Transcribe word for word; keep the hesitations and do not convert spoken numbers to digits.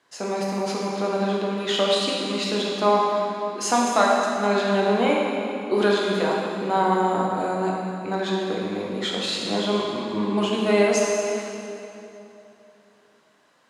Sama jestem osobą, która należy do mniejszości i myślę, że to sam fakt należenia do niej uwrażliwia na, na należenie do innej mniejszości, nie? Że m- możliwe jest